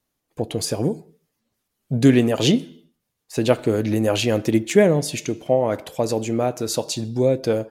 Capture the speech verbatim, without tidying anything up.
pour ton cerveau, de l'énergie, c'est-à-dire que de l'énergie intellectuelle, hein, si je te prends à trois heures du mat, sortie de boîte,